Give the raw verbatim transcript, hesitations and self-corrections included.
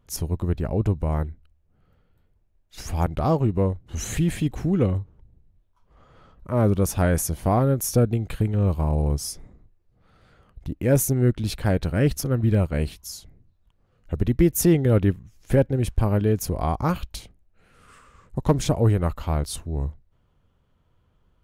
Zurück über die Autobahn. Wir fahren darüber. Viel, viel cooler. Also das heißt, wir fahren jetzt da den Kringel raus. Die erste Möglichkeit rechts und dann wieder rechts. Aber die B zehn, genau, die fährt nämlich parallel zur A acht. Da kommst du auch hier nach Karlsruhe.